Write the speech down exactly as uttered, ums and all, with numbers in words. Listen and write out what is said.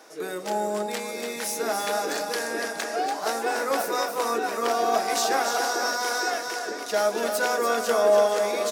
بمونی سرده همه رفقا راهیشن کبوتر و جاییشن